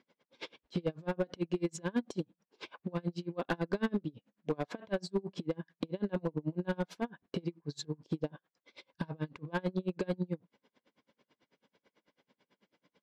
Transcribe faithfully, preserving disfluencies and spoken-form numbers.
Kye yava abategeeza nti Wanjiwa agambye bw'afa tazuukira era nammwe bwe munaafa teri kuzuukira. Abantu baanyiiga nnyo.